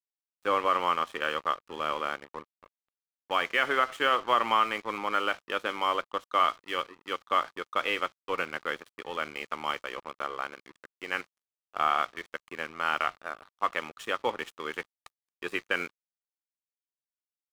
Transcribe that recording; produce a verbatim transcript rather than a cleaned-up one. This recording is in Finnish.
se on varmaan asia, joka tulee olemaan niin kuin vaikea hyväksyä varmaan niin kuin monelle jäsenmaalle, koska jo, jotka, jotka eivät todennäköisesti ole niitä maita, johon tällainen yhtäkkinen, ää, yhtäkkinen määrä ää, hakemuksia kohdistuisi. Ja sitten